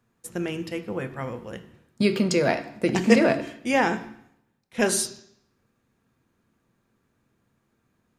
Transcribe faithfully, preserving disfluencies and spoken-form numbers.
It's the main takeaway, probably. You can do it. That you can do it. Yeah. Because